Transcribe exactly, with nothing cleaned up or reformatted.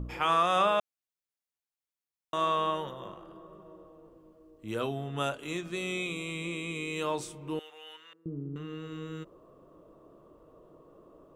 يومئذ يصدر